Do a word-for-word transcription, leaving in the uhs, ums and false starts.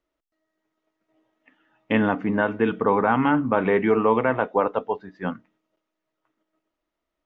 En la final del programa, Valerio logra la cuarta posición.